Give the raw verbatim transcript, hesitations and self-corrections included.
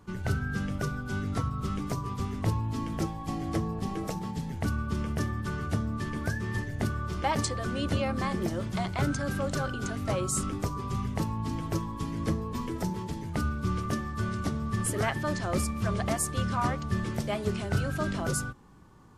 Back to the media menu and enter photo interface. Select photos from the S D card, then you can view photos